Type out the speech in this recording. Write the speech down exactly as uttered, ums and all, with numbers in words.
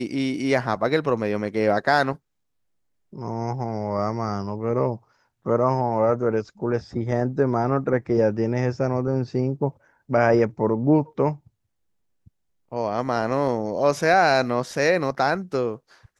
y, y, y ajá, para que el promedio me quede bacano. No joda, mano, pero, pero joda, tú eres cool exigente, mano, tras que ya tienes esa nota en cinco vas a ir por gusto. Oh, a mano, o sea, no sé, no tanto.